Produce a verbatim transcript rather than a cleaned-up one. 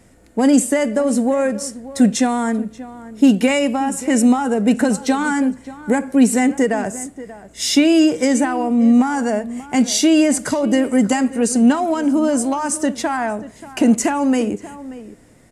When he said those words to John, he gave us his mother because John represented us. She is our mother and she is co-redemptress. No one who has lost a child can tell me